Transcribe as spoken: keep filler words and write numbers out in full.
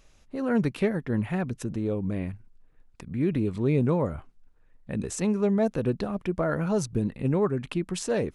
He learned the character and habits of the old man, the beauty of Leonora, and the singular method adopted by her husband in order to keep her safe.